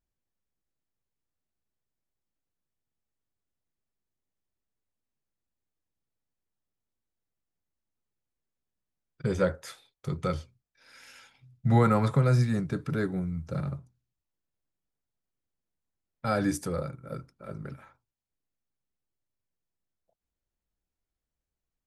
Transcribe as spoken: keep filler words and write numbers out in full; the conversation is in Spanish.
Exacto, total. Bueno, vamos con la siguiente pregunta. Ah, listo, há- há- házmela.